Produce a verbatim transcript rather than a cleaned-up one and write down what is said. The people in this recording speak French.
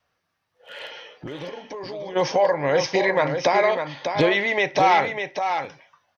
Le groupe joue une forme expérimentale de heavy metal.